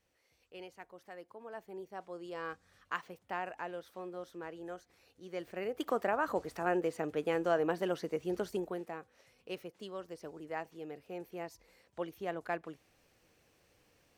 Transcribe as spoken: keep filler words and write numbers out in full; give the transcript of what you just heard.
en esa costa, de cómo la ceniza podía afectar a los fondos marinos y del frenético trabajo que estaban desempeñando, además de los setecientos cincuenta efectivos de seguridad y emergencias, policía local, policía